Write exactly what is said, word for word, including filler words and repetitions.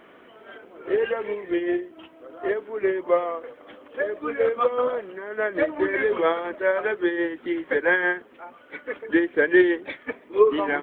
Ebube, Ebuleba, Ebuleba, Nana, Nebeleba, Tarabe, Titana, Desane,